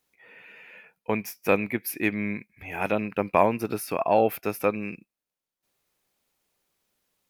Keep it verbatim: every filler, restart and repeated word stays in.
Und dann gibt's eben ja, dann dann bauen sie das so auf, dass dann